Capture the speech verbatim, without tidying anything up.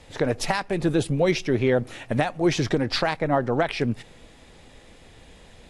It's going to tap into this moisture here, and that moisture is going to track in our direction.